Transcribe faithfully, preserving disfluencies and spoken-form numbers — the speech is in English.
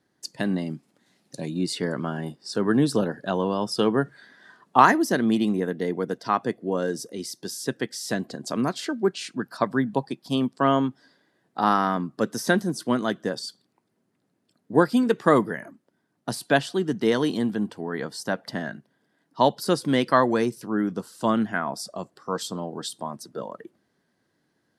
It's a pen name that I use here at my Sober newsletter, LOL Sober. I was at a meeting the other day where the topic was a specific sentence. I'm not sure which recovery book it came from, um, but the sentence went like this. Working the program, especially the daily inventory of Step ten, helps us make our way through the funhouse of personal responsibility.